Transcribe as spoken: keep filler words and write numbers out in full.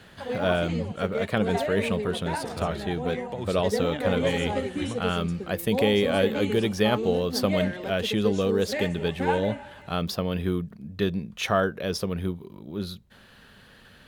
um, a, a kind of inspirational person to talk to, but but also kind of a um, I think a, a, a good example of someone. Uh, she was a low risk individual, um, someone who didn't chart as someone who was